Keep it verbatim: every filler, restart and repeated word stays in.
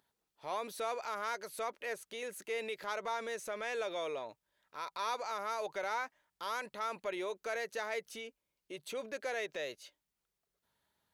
हम सब अहाँक सॉफ्ट स्किल्सकेँ निखारबामे समय लगौलहुँ आ आब अहाँ ओकरा आन ठाम प्रयोग करय चाहैत छी? ई क्षुब्ध करैत अछि।